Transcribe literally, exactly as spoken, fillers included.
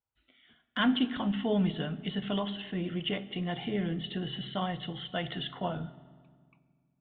Anticonformism is a philosophy rejecting adherence to the societal status quo.